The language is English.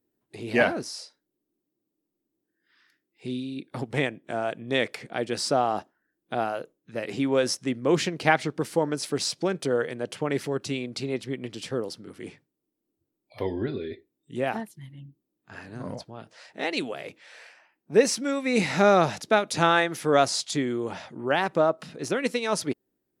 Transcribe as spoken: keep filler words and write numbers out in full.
He yeah. has. He, oh man, uh, Nick, I just saw uh, that he was the motion capture performance for Splinter in the twenty fourteen Teenage Mutant Ninja Turtles movie. Oh, really? Yeah. Fascinating. I know, oh. It's wild. Anyway, this movie, uh, it's about time for us to wrap up. Is there anything else we